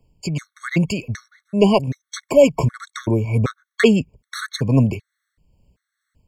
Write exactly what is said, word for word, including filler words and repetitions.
ꯅꯍꯥꯛꯅ ꯀꯥꯏ ꯈꯨꯝꯂꯔꯣꯏ ꯍꯥꯏꯕ ꯑꯩ ꯊꯥꯖꯕ ꯉꯝꯗꯦ꯫